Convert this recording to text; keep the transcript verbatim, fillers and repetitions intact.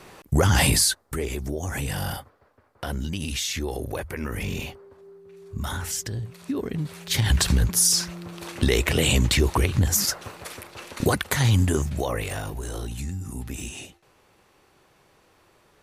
Rise, brave warrior. Unleash your weaponry. Master your enchantments. Lay claim to your greatness. What kind of warrior will you be?